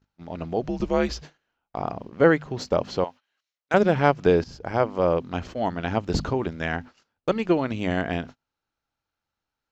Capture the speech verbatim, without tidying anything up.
on a mobile device. Uh, very cool stuff. So now that I have this, I have uh, my form and I have this code in there. Let me go in here and